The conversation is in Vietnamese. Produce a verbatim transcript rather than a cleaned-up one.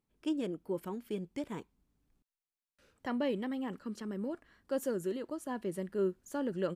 Ghi nhận của phóng viên Tuyết Hạnh. Tháng bảy năm hai nghìn không trăm hai mươi mốt, Cơ sở Dữ liệu Quốc gia về dân cư do lực lượng